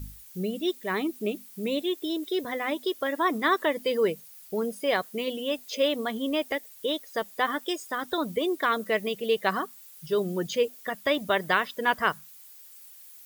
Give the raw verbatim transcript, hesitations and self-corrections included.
मेरी क्लाइंट ने मेरी टीम की भलाई की परवाह ना करते हुए उनसे अपने लिए छह महीने तक एक सप्ताह के सातों दिन काम करने के लिए कहा, जो मुझे कतई बर्दाश्त न था।